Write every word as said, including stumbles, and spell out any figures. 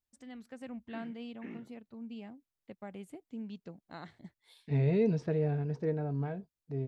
Tenemos que hacer un plan de ir a un concierto un día, ¿te parece? Te invito. Ah, Eh, no estaría, no estaría nada mal.